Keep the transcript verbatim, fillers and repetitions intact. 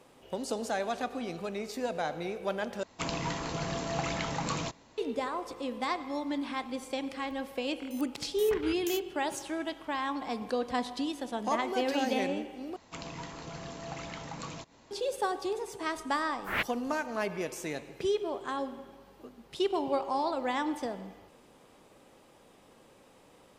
ผมสงสัยว่าถ้าผู้หญิงคนนี้เชื่อแบบนี้วันนั้นเธอ I doubt if that woman had the same kind of faith would she really press through the crowd and go touch Jesus on that very day She saw Jesus pass by คนมากมายเบียดเสียด People are people were all around him